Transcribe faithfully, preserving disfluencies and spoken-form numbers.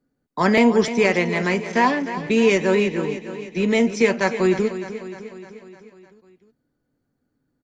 Honen guztiaren emaitza bi edo hiru dimentsiotako irudi.